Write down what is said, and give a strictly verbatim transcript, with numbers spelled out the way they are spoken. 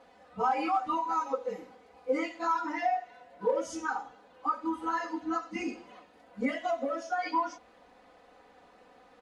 भाइयों दो काम होते हैं, एक काम है घोषणा और दूसरा है उपलब्धि। ये तो घोषणा ही घोषणा